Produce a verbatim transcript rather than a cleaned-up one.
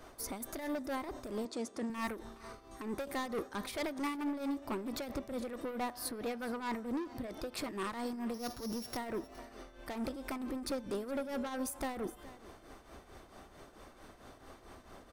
శాస్త్రాల ద్వారా తెలియచేస్తున్నారు. అంతేకాదు అక్షర జ్ఞానం లేని కొండ జాతి ప్రజలు కూడా సూర్య భగవానుడిని ప్రత్యక్ష నారాయణుడిగా పూజిస్తారు, కంటికి కనిపించే దేవుడిగా భావిస్తారు.